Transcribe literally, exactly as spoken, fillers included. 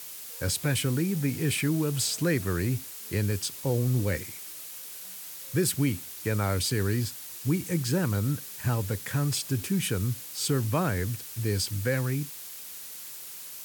especially the issue of slavery in its own way. This week in our series, we examine how the Constitution survived this very